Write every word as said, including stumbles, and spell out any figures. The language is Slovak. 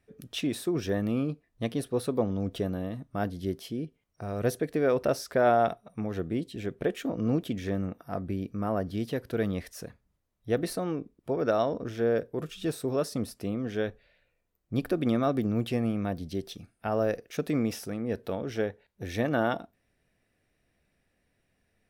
či sú ženy nejakým spôsobom nútené mať deti, respektíve otázka môže byť, že prečo nútiť ženu, aby mala dieťa, ktoré nechce. Ja by som povedal, že určite súhlasím s tým, že nikto by nemal byť nútený mať deti. Ale čo tým myslím je to, že žena